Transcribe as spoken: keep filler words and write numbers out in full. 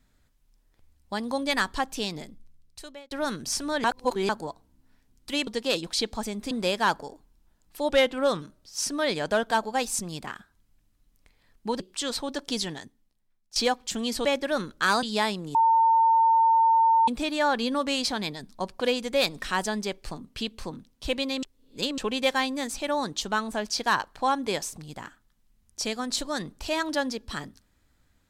완공된 아파트에는 투 베드룸 이십구 가구, 쓰리 베드룸 육십 퍼센트 네 가구, 사 베드룸 이십팔 가구가 있습니다. 모두 입주 소득 기준은 지역 중위소 베드룸 구십 이하입니다. 인테리어 리노베이션에는 업그레이드된 가전제품, 비품, 캐비넷, 조리대가 있는 새로운 주방 설치가 포함되었습니다. 재건축은 태양전지판,